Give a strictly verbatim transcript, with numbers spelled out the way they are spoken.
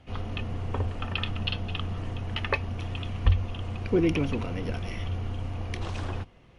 これでいきましょうかね、じゃあね。